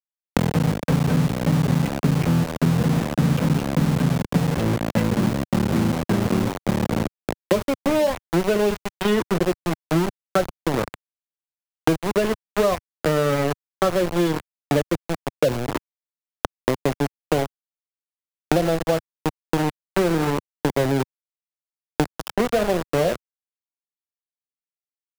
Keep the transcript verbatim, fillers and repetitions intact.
Nous allons utiliser une réponse traditionnelle. Donc vous allez pouvoir euh, travailler la technique du calme. Donc en position, la main droite sur le légèrement ouvert.